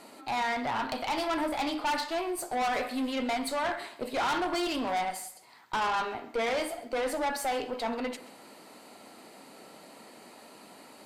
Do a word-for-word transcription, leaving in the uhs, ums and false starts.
And um, if anyone has any questions, or if you need a mentor, if you're on the waiting list, um, there is there's a website which I'm going to